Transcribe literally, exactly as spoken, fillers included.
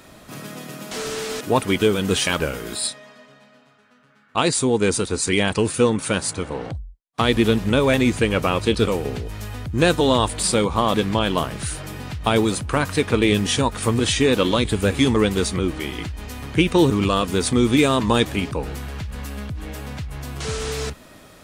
What We Do in the Shadows. I saw this at a Seattle film festival. I didn't know anything about it at all. Never laughed so hard in my life. I was practically in shock from the sheer delight of the humor in this movie. People who love this movie are my people.